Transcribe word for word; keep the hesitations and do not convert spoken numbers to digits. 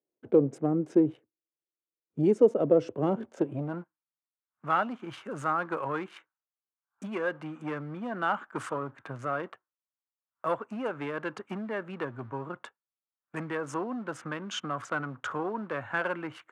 achtundzwanzig. Jesus aber sprach zu ihnen: Wahrlich, ich sage euch, ihr, die ihr mir nachgefolgt seid, auch ihr werdet in der Wiedergeburt, wenn der Sohn des Menschen auf seinem Thron der Herrlichkeit